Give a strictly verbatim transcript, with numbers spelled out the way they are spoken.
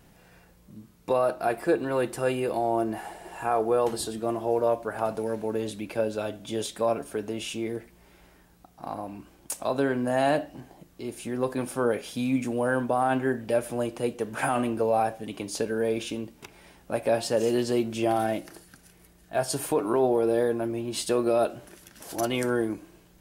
but I couldn't really tell you on how well this is going to hold up or how durable it is because I just got it for this year. Um, other than that, if you're looking for a huge worm binder, definitely take the Browning Goliath into consideration. Like I said, it is a giant. That's a foot roller there, and I mean, you still got plenty of room.